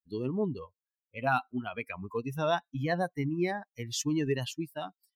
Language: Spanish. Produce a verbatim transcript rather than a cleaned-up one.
todo el mundo. Era una beca muy cotizada y Ada tenía el sueño de ir a Suiza